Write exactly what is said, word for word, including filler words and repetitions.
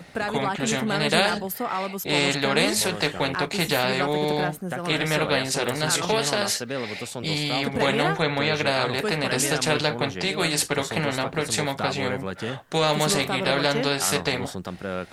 general. Eh, Lorenzo, te cuento que ya debo irme a organizar unas cosas y bueno, fue muy agradable tener esta charla contigo y espero que en una próxima ocasión podamos seguir hablando de este tema.